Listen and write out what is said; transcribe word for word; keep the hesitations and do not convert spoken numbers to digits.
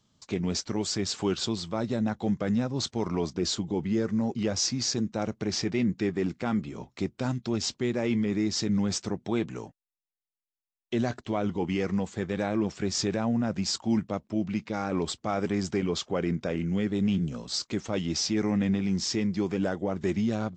Que nuestros esfuerzos vayan acompañados por los de su gobierno y así sentar precedente del cambio que tanto espera y merece nuestro pueblo. El actual gobierno federal ofrecerá una disculpa pública a los padres de los cuarenta y nueve niños que fallecieron en el incendio de la guardería